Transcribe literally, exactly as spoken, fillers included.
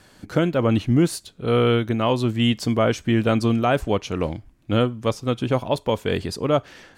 könnt, aber nicht müsst, äh, genauso wie zum Beispiel dann so ein Live-Watch-Along, ne, was natürlich auch ausbaufähig ist. Oder